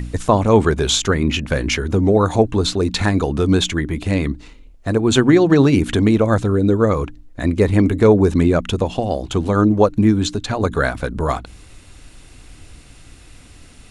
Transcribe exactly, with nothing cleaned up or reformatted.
The thought over this strange adventure, the more hopelessly tangled the mystery became, and it was a real relief to meet Arthur in the road and get him to go with me up to the hall to learn what news the telegraph had brought.